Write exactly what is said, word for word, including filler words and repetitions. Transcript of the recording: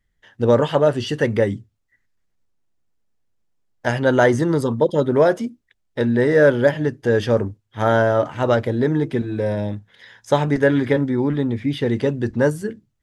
نبقى نروحها بقى في الشتاء الجاي. احنا اللي عايزين نظبطها دلوقتي اللي هي رحلة شرم. ه- هبقى اكلم لك ال- صاحبي ده اللي كان بيقول ان في شركات بتنزل